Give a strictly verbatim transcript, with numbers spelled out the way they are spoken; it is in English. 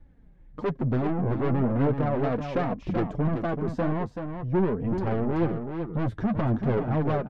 Click the bell regarding Milk Out Loud shop to get twenty-five percent off your entire order. Use coupon code OUTLOUD